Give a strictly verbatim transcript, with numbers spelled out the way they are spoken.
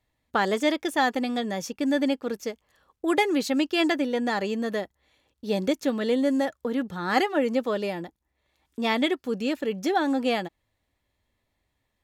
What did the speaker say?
പലചരക്ക് സാധനങ്ങൾ നശിക്കുന്നതിനെക്കുറിച്ച് ഉടൻ വിഷമിക്കേണ്ടതില്ലെന്ന് അറിയുന്നത് എൻറെ ചുമലിൽ നിന്ന് ഒരു ഭാരം ഒഴിഞ്ഞ പോലെയാണ്. ഞാൻ ഒരു പുതിയ ഫ്രിഡ്ജ് വാങ്ങുകയാണ്.